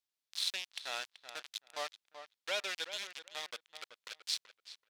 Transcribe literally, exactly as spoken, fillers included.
Same time, part, part, rather than viewing the comic